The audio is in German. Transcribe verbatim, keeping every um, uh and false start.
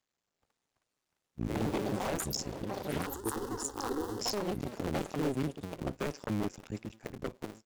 Weltraumüll-Verträglichkeit überprüfen.